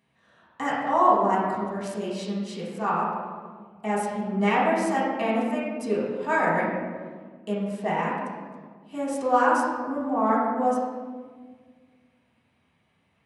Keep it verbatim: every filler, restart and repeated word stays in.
At all like conversation, she thought, as he never said anything to her. In fact, his last remark was